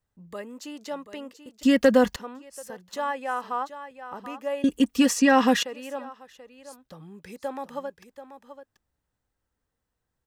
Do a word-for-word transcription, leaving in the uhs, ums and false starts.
Bungee jumping इत्येतदर्थं सज्जायाः Abigail इत्यस्याः शरीरं स्तम्भितम् अभवत्।